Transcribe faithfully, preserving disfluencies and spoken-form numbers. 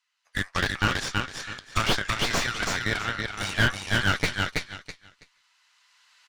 En Portugal, al servicio de la guerra, Irán, Irak, Irak.